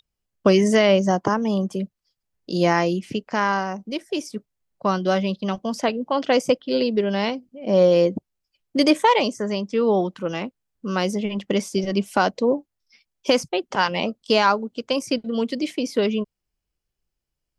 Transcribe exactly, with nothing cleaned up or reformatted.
Pois é, exatamente. E aí fica difícil quando a gente não consegue encontrar esse equilíbrio, né? É, de diferenças entre o outro, né? Mas a gente precisa, de fato, respeitar, né? Que é algo que tem sido muito difícil hoje em